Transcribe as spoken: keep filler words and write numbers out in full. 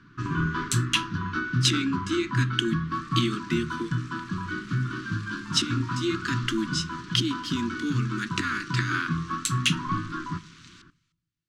Ceng tye ka tuc i odeko. Ceng tye ka tuc ki i kin pol matar tar.